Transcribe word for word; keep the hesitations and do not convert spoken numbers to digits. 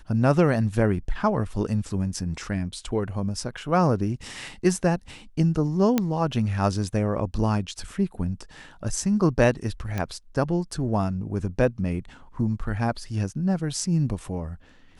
Another and very powerful influence in tramps toward homosexuality is that in the low lodging houses they are obliged to frequent, a single bed is perhaps double to one with a bedmate whom perhaps he has never seen before.